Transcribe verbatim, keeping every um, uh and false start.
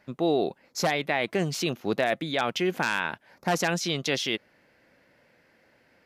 步下一代更幸福的必要之法。他相信这是